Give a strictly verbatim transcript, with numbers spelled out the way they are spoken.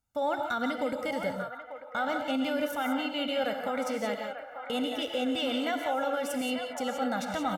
Phone അവന് കൊടുക്കരുത്. അവൻ എൻ്റെ ഒരു ഫണ്ണി വീഡിയോ റെക്കോർഡ് ചെയ്താൽ എനിക്ക് എൻ്റെ എല്ലാ ഫോളോവേഴ്സിനെയും ചിലപ്പോൾ നഷ്ടമാകും.